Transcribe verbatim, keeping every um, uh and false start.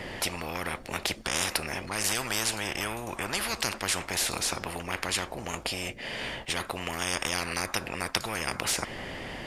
que mora aqui perto, né? Mas eu mesmo, eu, eu nem vou tanto pra João Pessoa, sabe? Eu vou mais pra Jacumã, que Jacumã é, é a nata, nata goiaba, sabe?